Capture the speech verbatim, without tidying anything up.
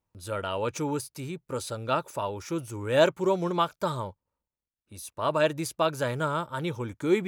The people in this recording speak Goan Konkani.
जडावाच्यो वस्ती प्रसंगाक फावोश्यो जुळ्ळ्यार पुरो म्हूण मागतां हांव. हिसपाभायर दिसपाक जायना आनी हलक्योयबी.